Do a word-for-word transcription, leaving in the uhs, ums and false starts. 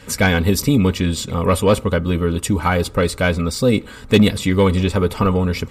this guy on his team, which is uh, Russell Westbrook, I believe, are the two highest priced guys on the slate, then yes, you're going to just have a ton of ownership